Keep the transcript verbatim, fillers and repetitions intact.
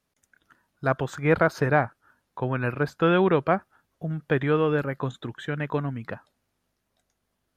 La posguerra será, como en el resto de Europa, un periodo de reconstrucción económica.